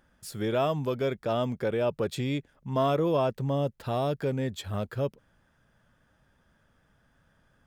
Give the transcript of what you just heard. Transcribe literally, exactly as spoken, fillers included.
શ્વાસ વિરામ વગર કામ કર્યા પછી મારો આત્મા થાક અને ઝાંખપ